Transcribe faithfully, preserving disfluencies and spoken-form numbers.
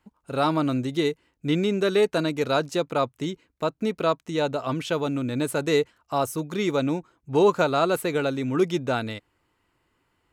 ರಾಮನೊಂದಿಗೆ ನಿನ್ನಿಂದಲೇ ತನಗೆ ರಾಜ್ಯಪ್ರಾಪ್ತಿ ಪತ್ನಿಪ್ರಾಪ್ತಿಯಾದ ಅಂಶವನ್ನು ನೆನೆಸದೆ ಆ ಸುಗ್ರೀವನು ಭೋಗಲಾಲಸೆಗಳಲ್ಲಿ ಮುಳುಗಿದ್ದಾನೆ